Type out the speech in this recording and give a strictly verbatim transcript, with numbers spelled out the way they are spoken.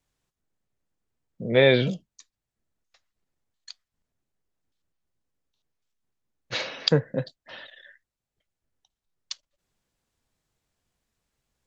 Mesmo.